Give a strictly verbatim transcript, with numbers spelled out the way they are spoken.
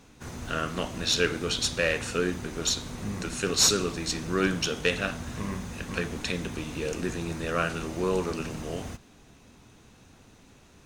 Um, not necessarily because it's bad food, because mm. the facilities in rooms are better mm. and people tend to be uh, living in their own little world a little more.